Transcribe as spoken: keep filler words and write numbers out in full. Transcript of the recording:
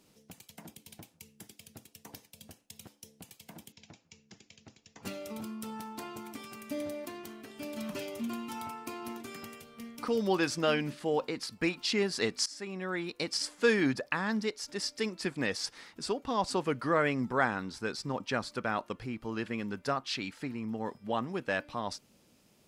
Cornwall is known for its beaches, its scenery, its food and its distinctiveness. It's all part of a growing brand that's not just about the people living in the duchy feeling more at one with their past